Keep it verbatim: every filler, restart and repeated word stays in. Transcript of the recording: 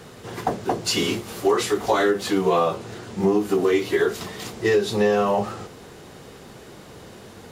the T, force required to uh, move the weight here, is now